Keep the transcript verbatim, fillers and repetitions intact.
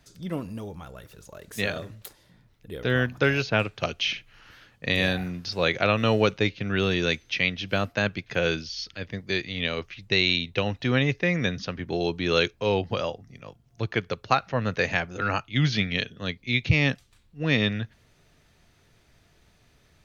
you don't know what my life is like. So yeah, they're they're just out of touch, and yeah. like I don't know what they can really like change about that, because I think that, you know, if they don't do anything, then some people will be like, oh well, you know, look at the platform that they have, they're not using it. Like, you can't win